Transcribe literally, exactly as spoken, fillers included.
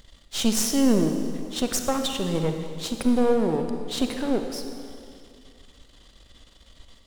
She soothed, she expostulated, she condoled, she coaxed.